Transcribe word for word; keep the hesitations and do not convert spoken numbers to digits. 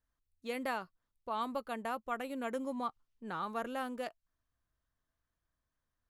ஏண்டா, பாம்ப கண்டா படையும் நடுங்குமா, நான் வரல அங்க.